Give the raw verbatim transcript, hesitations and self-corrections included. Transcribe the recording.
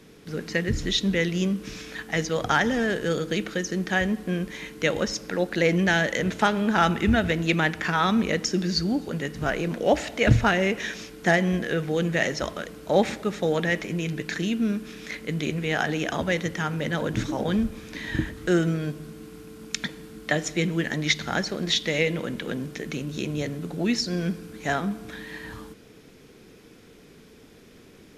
sozialistischen Berlin, also alle Repräsentanten der Ostblockländer empfangen haben, immer wenn jemand kam, er zu Besuch, und das war eben oft der Fall, dann äh, wurden wir also aufgefordert in den Betrieben, in denen wir alle gearbeitet haben, Männer und Frauen, ähm, dass wir nun an die Straße uns stellen und, und denjenigen begrüßen, ja.